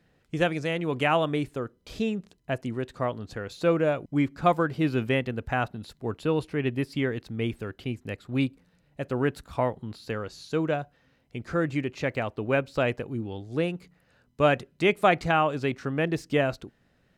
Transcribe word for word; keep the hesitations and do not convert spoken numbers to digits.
He's having his annual gala May thirteenth at the Ritz-Carlton in Sarasota. We've covered his event in the past in Sports Illustrated. This year, it's May thirteenth next week at the Ritz-Carlton Sarasota. Encourage you to check out the website that we will link. But Dick Vitale is a tremendous guest.